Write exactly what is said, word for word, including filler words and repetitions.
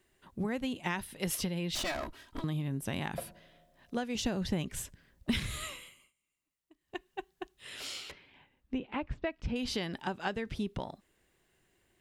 Where the F is today's show? Only he didn't say F. Love your show. Thanks. The expectation of other people